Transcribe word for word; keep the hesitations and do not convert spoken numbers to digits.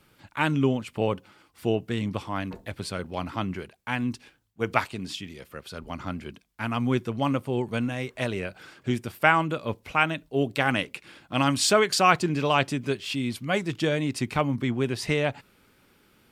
and Launchpod for being behind episode one hundred. And we're back in the studio for episode one hundred. And I'm with the wonderful Renee Elliott, who's the founder of Planet Organic. And I'm so excited and delighted that she's made the journey to come and be with us here.